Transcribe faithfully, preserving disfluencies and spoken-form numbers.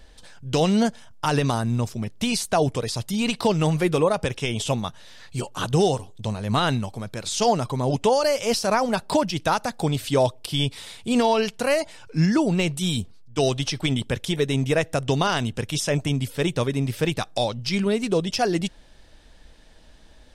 Don Alemanno, fumettista, autore satirico, non vedo l'ora perché, insomma, io adoro Don Alemanno come persona, come autore, e sarà una cogitata con i fiocchi. Inoltre, lunedì dodici, quindi per chi vede in diretta domani, per chi sente in differita o vede in differita oggi, lunedì dodici alle diciotto